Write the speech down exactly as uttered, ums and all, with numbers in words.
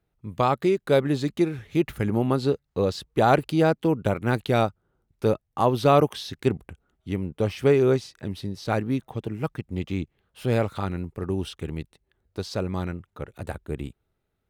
باقٕے قٲبلِ ذِکِر ہِٹ فِلمَو منٛز ٲس پیار کیا تو ڈرنا کیا تہٕ اوزارُک سکرپٹ، یِم دۄشوٕے ٲس أمۍ سٕنٛدۍ ساروِی کھۄتہٕ لۄکٕٹۍ نیٚچِوۍ سہیل خانَن پروڈیوس کٔرمٕتۍ تہٕ سلمانن کٔر اداکٲری۔